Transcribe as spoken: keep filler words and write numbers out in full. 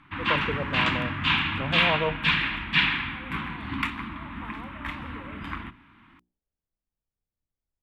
Thế còn trường hợp nào mà nó hay ho không?